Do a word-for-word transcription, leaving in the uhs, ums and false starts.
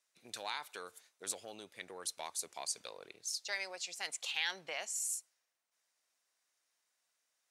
until after, there's a whole new Pandora's box of possibilities. Jeremy, what's your sense? Can this